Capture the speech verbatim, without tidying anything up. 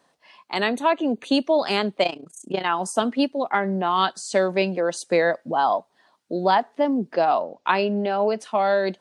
And I'm talking people and things. You know, some people are not serving your spirit well. Let them go. I know it's hard